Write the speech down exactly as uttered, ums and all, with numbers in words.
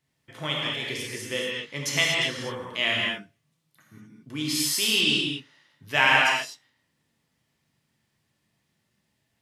point, I think, is, is that intent is important. And we see that